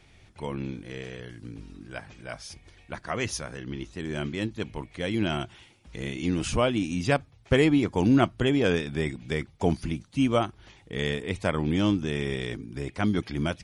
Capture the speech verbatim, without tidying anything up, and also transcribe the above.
con eh, las, las, las cabezas del Ministerio de Ambiente, porque hay una eh, inusual y, y ya previa, con una previa de, de, de conflictiva, eh, esta reunión de, de cambio climático